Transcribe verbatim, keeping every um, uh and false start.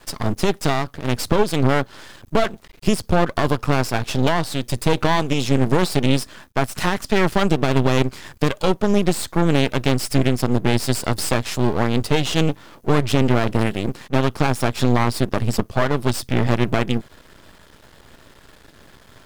on TikTok and exposing her, but he's part of a class action lawsuit to take on these universities, that's taxpayer funded by the way, that openly discriminate against students on the basis of sexual orientation or gender identity. Now, the class action lawsuit that he's a part of was spearheaded by the